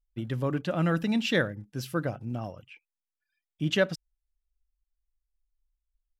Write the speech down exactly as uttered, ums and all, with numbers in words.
devoted to unearthing and sharing this forgotten knowledge. Each episode